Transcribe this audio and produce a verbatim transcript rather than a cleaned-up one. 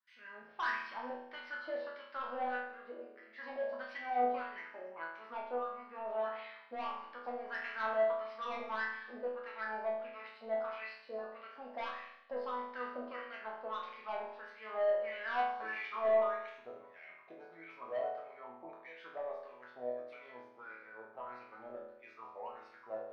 嗯，发型对，це це тут через уходу треугольных у меня. To znaczy mówią, że to co nie zawiedzało wobec Roma, wypytywanie wątpliwości na korzyść podatnika, to, są, to jest ten kierunek, na który oczekiwali przez wiele, wiele lat. Kiedy z nimi rozmawiamy, to mówią, punkt pierwszy dla nas to właśnie, co nie jest prawem zabronione, jest dozwolone zwykle.